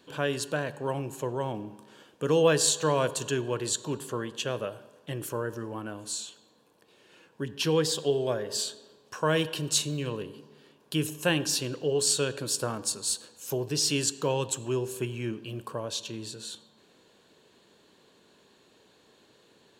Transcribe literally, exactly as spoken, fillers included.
pays back wrong for wrong, but always strive to do what is good for each other and for everyone else. Rejoice always, pray continually, give thanks in all circumstances, for this is God's will for you in Christ Jesus.